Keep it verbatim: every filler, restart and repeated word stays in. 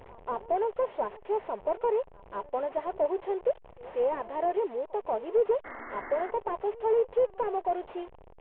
ଆପଣଙ୍କ ସ୍ୱାସ୍ଥ୍ୟ ସମ୍ପର୍କରେ ଆପଣ ଯାହା କହୁଛନ୍ତି ସେ ଆଧାରରେ ମୁଁ ତ କହିବି ଯେ ଆପଣଙ୍କ ପାକସ୍ଥଳୀ ଠିକ୍ କାମ କରୁଛି।